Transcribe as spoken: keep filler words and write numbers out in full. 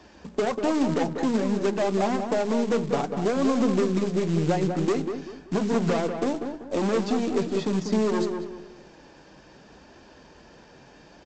Total documents that are now forming the backbone of the building we designed today with regard to energy efficiency